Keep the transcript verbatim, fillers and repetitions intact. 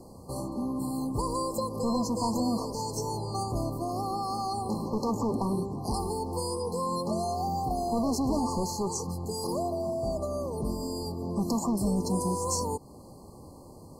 无论是发生了什么，我都可以帮你。无论是任何事情，我都会愿意站在一起。